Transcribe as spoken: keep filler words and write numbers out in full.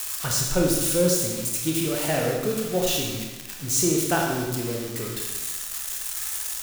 I suppose the first thing is to give your hair a good washing and see if that will do any good.